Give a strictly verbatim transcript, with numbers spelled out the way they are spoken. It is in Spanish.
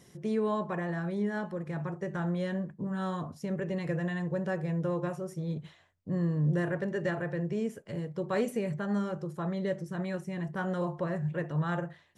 positivo para la vida, porque aparte también uno siempre tiene que tener en cuenta que en todo caso, si mm, de repente te arrepentís, eh, tu país sigue estando, tu familia, tus amigos siguen estando, vos podés retomar